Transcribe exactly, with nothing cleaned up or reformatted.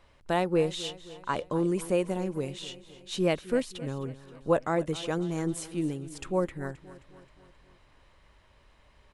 But I wish, I only say that I wish, she had first known what are this young man's feelings toward her.